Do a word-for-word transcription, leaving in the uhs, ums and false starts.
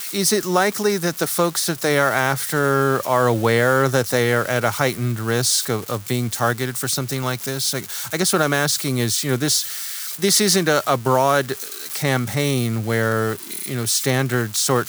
Is it likely that the folks that they are after are aware that they are at a heightened risk of, of being targeted for something like this? Like, I guess what I'm asking is, you know, this this isn't a, a broad campaign where, you know, standard sort